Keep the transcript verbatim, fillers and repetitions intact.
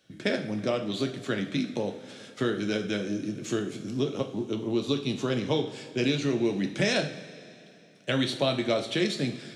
Repent when God was looking for any people, for the, the for was looking for any hope that Israel will repent and respond to God's chastening.